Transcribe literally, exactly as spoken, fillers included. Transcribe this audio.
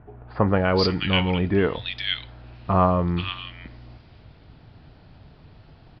something I wouldn't normally do. Um,